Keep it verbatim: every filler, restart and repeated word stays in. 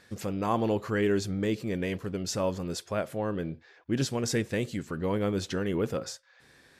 phenomenal creators making a name for themselves on this platform. And we just want to say thank you for going on this journey with us.